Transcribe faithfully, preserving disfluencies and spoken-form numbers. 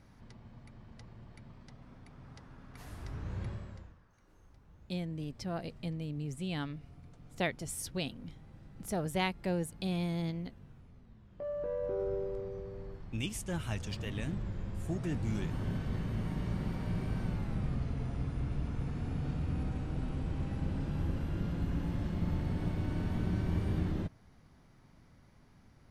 in the toy in the museum start to swing. So Zach goes in. Nächste Haltestelle, Vogelbühl.